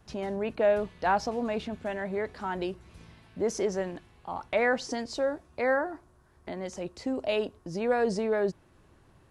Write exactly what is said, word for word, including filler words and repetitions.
ten Ricoh dye sublimation printer here at Conde. This is an uh, air sensor error, and it's a two eight zero zero.